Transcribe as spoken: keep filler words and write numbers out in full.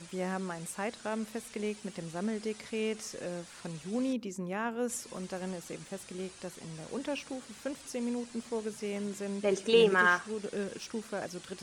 Wir haben einen Zeitrahmen festgelegt mit dem Sammeldekret von Juni diesen Jahres und darin ist eben festgelegt, dass in der Unterstufe fünfzehn Minuten vorgesehen sind, Del Clima. In der Mittelstufe, also drittes